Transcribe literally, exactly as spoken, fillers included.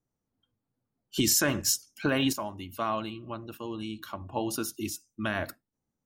He sings, plays on the violin wonderfully, composes, is mad.